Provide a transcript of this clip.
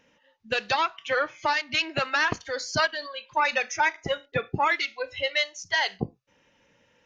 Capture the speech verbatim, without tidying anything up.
The doctor, finding the master suddenly quite attractive, departed with him instead.